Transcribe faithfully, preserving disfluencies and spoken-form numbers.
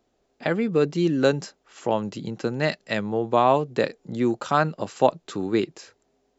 everybody learnt from the Internet and mobile that you can't afford to wait